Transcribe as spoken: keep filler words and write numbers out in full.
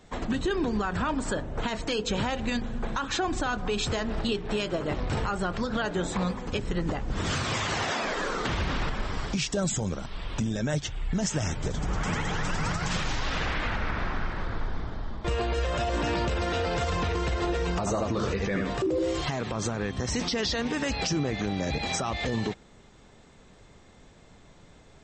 Bütün bunlar hamısı həftə içi hər gün axşam saat beşdən yeddiyə qədər Azadlıq Radyosu'nun efirində. İşten sonra dinlemek məsləhətdir. Azadlıq F M. Hər bazar ertəsi, çərşənbə və cümə günləri saat on dokuz.